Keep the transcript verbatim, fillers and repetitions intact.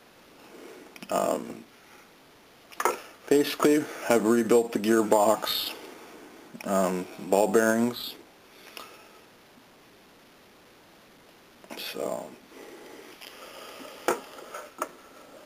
Um, basically, I've rebuilt the gearbox, um, ball bearings. So